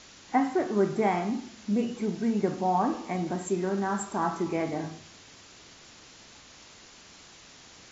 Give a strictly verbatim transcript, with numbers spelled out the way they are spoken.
Effort would then make to bring the boy and Barcelona star together.